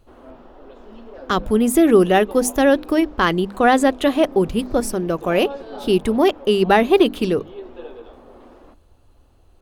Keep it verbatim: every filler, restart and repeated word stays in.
আপুনি যে ৰোলাৰ কোষ্টাৰতকৈ পানীত কৰা যাত্ৰাহে অধিক পচন্দ কৰে সেইটো মই এইবাৰহে দেখিলোঁ।